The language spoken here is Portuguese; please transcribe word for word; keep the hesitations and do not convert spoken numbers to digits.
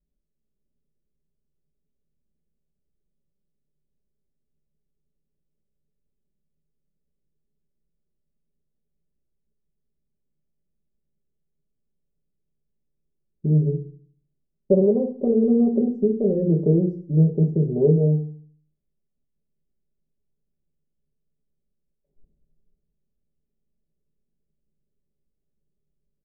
Uhum. Pelo menos, pelo menos a princípio, né? Depois, de repente, vocês mudam.